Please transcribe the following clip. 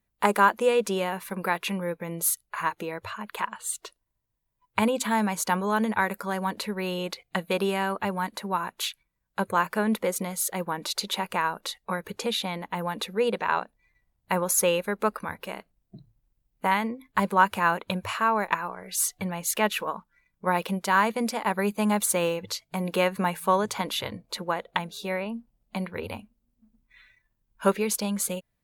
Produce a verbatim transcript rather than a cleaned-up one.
I got the idea from Gretchen Rubin's Happier podcast. Anytime I stumble on an article I want to read, a video I want to watch, a Black-owned business I want to check out, or a petition I want to read about, I will save or bookmark it. Then I block out empower hours in my schedule where I can dive into everything I've saved and give my full attention to what I'm hearing and reading. Hope you're staying safe.